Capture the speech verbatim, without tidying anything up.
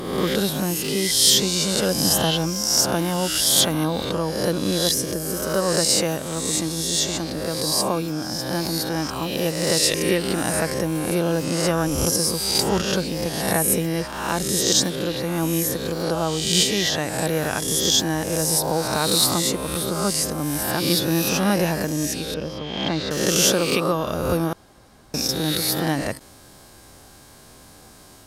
Uniwersytet Śląski z sześćdziesięcioletnim stażem, wspaniałą przestrzenią, którą ten uniwersytet zdecydował dać się w roku tysiąc dziewięćset sześćdziesiątym piątym swoim studentom i studentkom. Jak widać, wielkim efektem wieloletnich działań, procesów twórczych i takich kreacyjnych, artystycznych, które tutaj miały miejsce, które budowały dzisiejsze kariery artystyczne wiele zespołów teatru, stąd się po prostu wychodzi z tego miejsca. Nie wspominając już o mediach akademickich, które są częścią tego szerokiego pojmowania studentów i studentek.